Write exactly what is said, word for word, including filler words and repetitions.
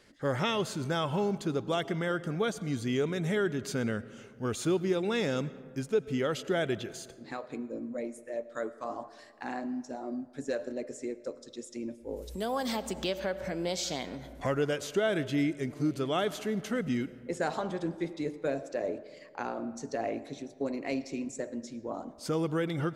Her house is now home to the Black American West Museum and Heritage Center, where Sylvia Lamb is the P R strategist. Helping them raise their profile and um, preserve the legacy of Doctor Justina Ford. No one had to give her permission. Part of that strategy includes a live stream tribute. It's her one hundred fiftieth birthday um, today, because she was born in eighteen seventy-one. Celebrating her